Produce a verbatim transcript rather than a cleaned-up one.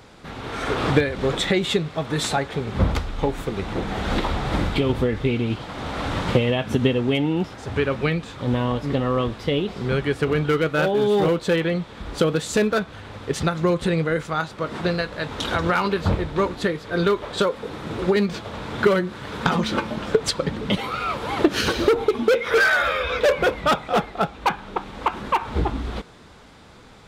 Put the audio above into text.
the rotation of this cycling, hopefully. Go for it, P D. Okay, that's a bit of wind. It's a bit of wind. And now it's gonna rotate. Look at the wind, look at that, oh. It's rotating. So the center, it's not rotating very fast, but then at, at, around it, it rotates. And look, so wind going out. That's why.